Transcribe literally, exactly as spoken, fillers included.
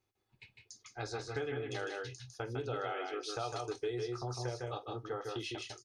As a preliminary, familiarize yourself with the basic concept of nuclear fission.